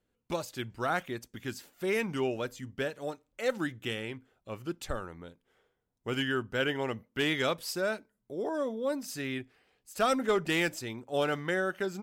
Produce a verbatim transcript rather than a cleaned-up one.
busted brackets because FanDuel lets you bet on every game of the tournament. Whether you're betting on a big upset or a one seed, it's time to go dancing on America's